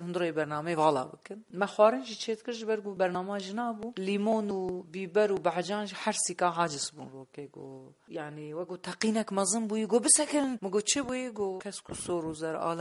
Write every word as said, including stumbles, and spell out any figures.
هندروی برنامه والا بکن ما خوارن جی چیت کرد برگو برنامه جنابو لیمون و بیبر و بعجان هر سیکا حاجز بون رو که گو یعنی وگو تقینک مزن بوی گو بسکن مگو چه بوی گو کسکو سور و زر